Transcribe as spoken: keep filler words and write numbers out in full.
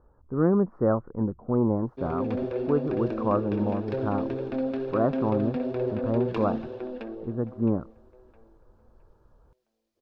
The room itself, in the Queen Anne style, with exquisite wood carving and marble tiles, brass ornaments, and painted glass, is a gem.